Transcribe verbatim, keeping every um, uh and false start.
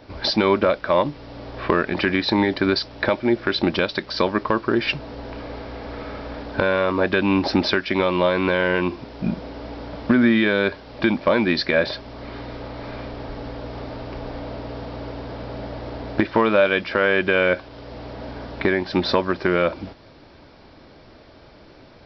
snow dot com for introducing me to this company, First Majestic Silver Corporation. Um, I did some searching online there and really uh, didn't find these guys. Before that, I tried uh, getting some silver through a